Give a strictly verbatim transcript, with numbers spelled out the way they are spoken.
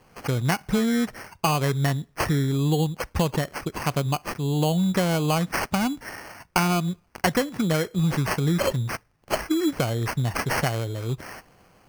During that period, are they meant to launch projects which have a much longer lifespan? Um, I don't think there are easy solutions to those necessarily.